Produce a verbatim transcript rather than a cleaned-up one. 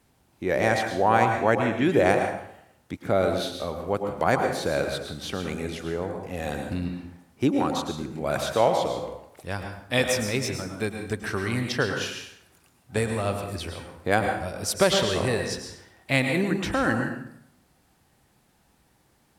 You ask why? Why do you do that? Because of what the Bible says concerning Israel, and mm. he wants to be blessed also. Yeah, and it's amazing. Like the, the Korean church, they love Israel. Yeah. Uh, especially his. And in return,